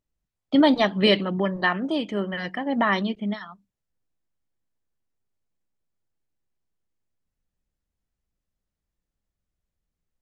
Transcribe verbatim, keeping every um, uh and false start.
Nếu mà nhạc Việt mà buồn lắm thì thường là các cái bài như thế nào?